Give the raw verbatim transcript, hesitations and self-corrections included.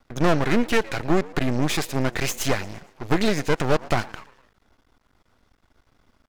В дневном рынке торгуют преимущественно крестьяне. Выглядит это вот так.